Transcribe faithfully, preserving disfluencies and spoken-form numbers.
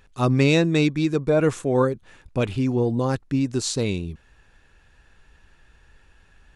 A man may be the better for it, but he will not be the same.